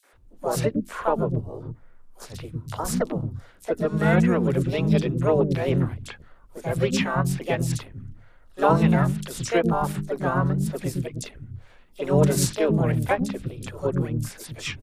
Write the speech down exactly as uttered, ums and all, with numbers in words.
Was it probable, was it even possible, that the murderer would have lingered in broad daylight, with every chance against him, long enough to strip off the garments of his victim, in order still more effectively to hoodwink suspicion?